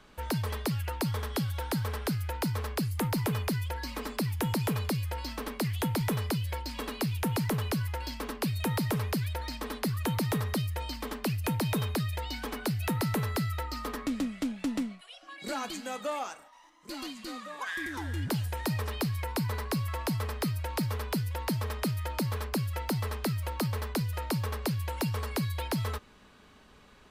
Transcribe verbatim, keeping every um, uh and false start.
Rajnagar